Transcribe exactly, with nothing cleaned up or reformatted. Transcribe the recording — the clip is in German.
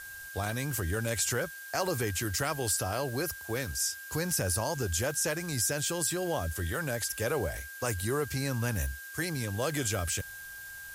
Planning for your next trip? Elevate your travel style with Quince. Quince has all the jet-setting essentials you'll want for your next getaway, like European linen, premium luggage options.